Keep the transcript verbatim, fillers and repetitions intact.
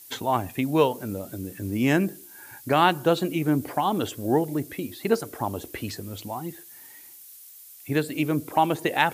life. He will in the, in the, in the end. God doesn't even promise worldly peace. He doesn't promise peace in this life. He doesn't even promise the absence